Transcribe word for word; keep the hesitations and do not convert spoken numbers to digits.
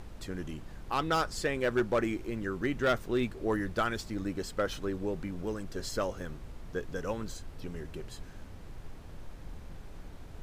opportunity. I'm not saying everybody in your redraft league or your dynasty league especially will be willing to sell him that, that owns Jahmyr Gibbs.